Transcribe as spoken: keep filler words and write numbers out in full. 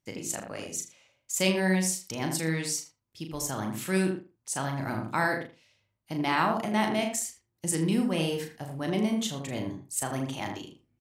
city subways. Singers, dancers, people selling fruit, selling their own art. And now in that mix is a new wave of women and children selling candy.